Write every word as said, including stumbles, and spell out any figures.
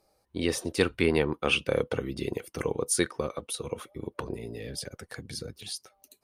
Я с нетерпением ожидаю проведения второго цикла обзоров и выполнения взятых обязательств.